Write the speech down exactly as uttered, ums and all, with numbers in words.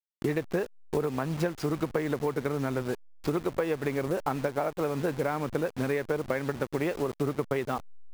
எடுத்து ஒரு மஞ்சள் சுருக்கு பையில் போட்டுக்கிறது நல்லது. சுருக்கு பை அப்படிங்கிறது அந்த காலத்தில் வந்து கிராமத்தில் நிறைய பேர் பயன்படுத்தக்கூடிய ஒரு சுருக்கு பை தான்.